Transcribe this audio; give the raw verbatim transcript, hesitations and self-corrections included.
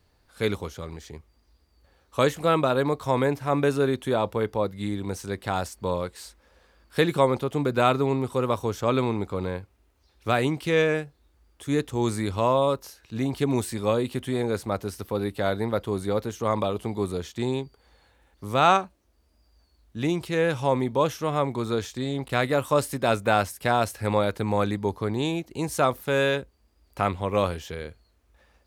خیلی خوشحال میشیم. خواهش میکنم برای ما کامنت هم بذارید توی اپ‌های پادگیر مثل کست باکس. خیلی کامنتاتون به دردمون میخوره و خوشحالمون میکنه. و اینکه توی توضیحات لینک موسیقایی که توی این قسمت استفاده کردیم و توضیحاتش رو هم براتون گذاشتیم و لینک هامی باش رو هم گذاشتیم که اگر خواستید از دستکست حمایت مالی بکنید این صفحه تنها راهشه.